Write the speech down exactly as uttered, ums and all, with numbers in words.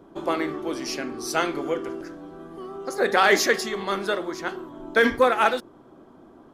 पानी पोजिशन जंग वटक हजरत आयशा मंजर वुचान तम कोर अर्ज